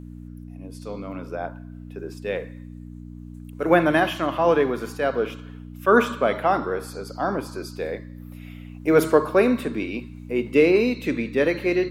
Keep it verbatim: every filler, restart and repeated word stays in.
and is still known as that to this day. But when the national holiday was established first by Congress as Armistice Day, it was proclaimed to be a day to be dedicated